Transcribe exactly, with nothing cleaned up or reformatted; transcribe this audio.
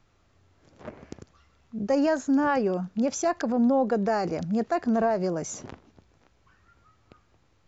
Да я знаю, мне всякого много дали, мне так нравилось.